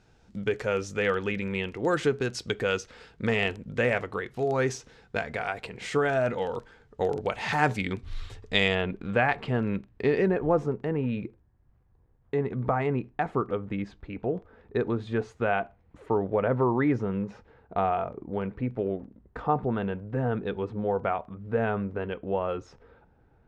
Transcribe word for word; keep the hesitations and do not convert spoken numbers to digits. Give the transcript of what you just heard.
because they are leading me into worship. It's because, man, they have a great voice, that guy can shred, or or what have you. And that can, and it wasn't any, any by any effort of these people. It was just that for whatever reasons, uh, when people complimented them, it was more about them than it was